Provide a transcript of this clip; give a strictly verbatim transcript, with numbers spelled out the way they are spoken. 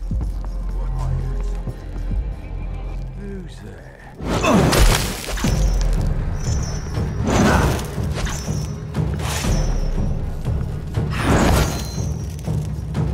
Who's there?